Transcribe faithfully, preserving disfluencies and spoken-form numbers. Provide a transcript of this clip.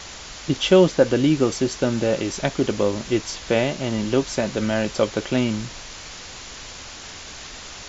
It shows that the legal system there is equitable, it's fair, and it looks at the merits of the claim.